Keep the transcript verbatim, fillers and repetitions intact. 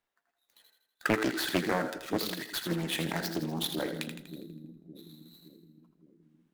Critics regard the first explanation as the most likely.